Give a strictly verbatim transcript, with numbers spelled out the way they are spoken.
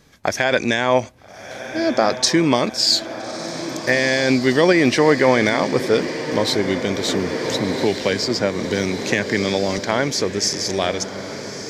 I've had it now eh, about two months, and we really enjoy going out with it. Mostly we've been to some, some cool places, haven't been camping in a long time, so this has allowed us